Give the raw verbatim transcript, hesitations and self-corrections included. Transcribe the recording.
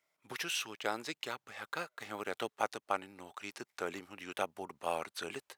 بہٕ چھُس سونٛچان زِ کیٛاہ بہٕ ہٮ۪کا کینٛہو رٮ۪تو پتہٕ پنٕنۍ نوکری تہٕ تعلیٖم ہُنٛد یوٗتاہ بوٚڑ بار ژٲلِتھ۔